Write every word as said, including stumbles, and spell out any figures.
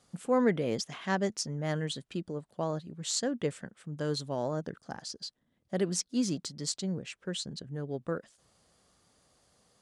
In former days, the habits and manners of people of quality were so different from those of all other classes that it was easy to distinguish persons of noble birth.